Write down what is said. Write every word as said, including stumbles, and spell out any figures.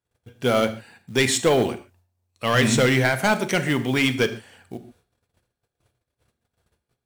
uh, they stole it. All right, mm-hmm. So you have half the country who believe that